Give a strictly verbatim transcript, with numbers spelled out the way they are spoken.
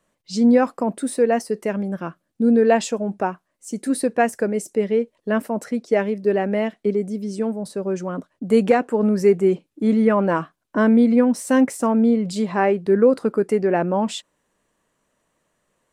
J'ignore quand tout cela se terminera. Nous ne lâcherons pas. Si tout se passe comme espéré, l'infanterie qui arrive de la mer et les divisions vont se rejoindre. Des gars pour nous aider. Il y en a. Un million cinq cent mille djihad de l'autre côté de la Manche.